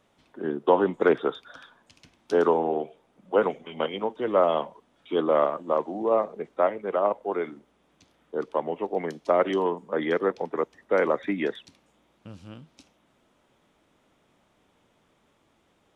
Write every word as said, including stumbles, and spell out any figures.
eh, dos empresas. Pero bueno, me imagino que la que la, la duda está generada por el, el famoso comentario ayer del contratista de las sillas. Uh-huh.